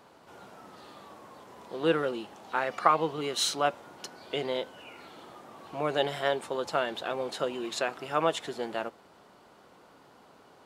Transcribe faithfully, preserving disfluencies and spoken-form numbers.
Literally, I probably have slept in it more than a handful of times. I won't tell you exactly how much, because then that'll